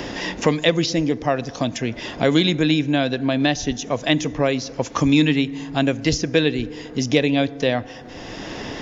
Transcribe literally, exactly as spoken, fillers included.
from every single part of the country. I really believe now that my message of enterprise, of community and of disability is getting out there.